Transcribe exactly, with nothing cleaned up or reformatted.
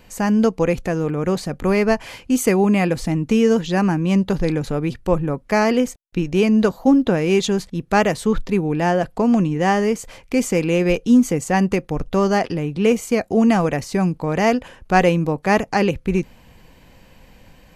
pasando por esta dolorosa prueba y se une a los sentidos llamamientos de los obispos locales, pidiendo junto a ellos y para sus tribuladas comunidades que se eleve incesante por toda la Iglesia una oración coral para invocar al Espíritu